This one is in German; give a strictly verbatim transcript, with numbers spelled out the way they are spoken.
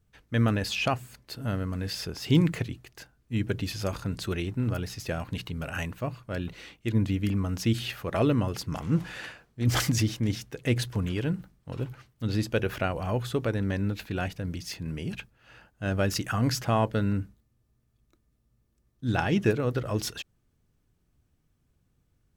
Wenn man es schafft, äh, wenn man es, es hinkriegt, über diese Sachen zu reden, weil es ist ja auch nicht immer einfach, weil irgendwie will man sich, vor allem als Mann, will man sich nicht exponieren, oder? Und das ist bei der Frau auch so, bei den Männern vielleicht ein bisschen mehr, äh, weil sie Angst haben, leider, oder, als